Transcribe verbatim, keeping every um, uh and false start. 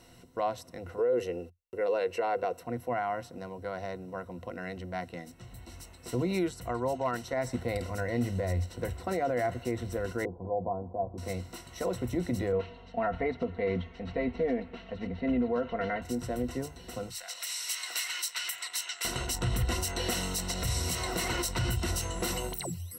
rust and corrosion. We're going to let it dry about twenty-four hours, and then we'll go ahead and work on putting our engine back in. So we used our roll bar and chassis paint on our engine bay, but there's plenty of other applications that are great for roll bar and chassis paint. Show us what you can do on our Facebook page, and stay tuned as we continue to work on our nineteen seventy-two Plymouth Satellite.